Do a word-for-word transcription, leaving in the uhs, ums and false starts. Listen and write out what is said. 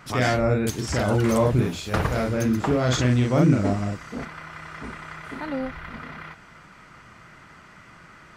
Ja, das ist ja unglaublich. Er hat da seinen Führerschein gewonnen, oder was? Hallo.